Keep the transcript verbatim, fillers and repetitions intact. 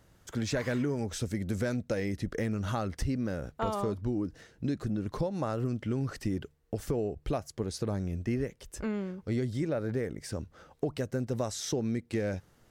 Skulle du käka lunch så fick du vänta i typ en och en halv timme på att ja. få ett bord. Nu kunde du komma runt lunchtid och få plats på restaurangen direkt. Mm. Och jag gillade det liksom. Och att det inte var så mycket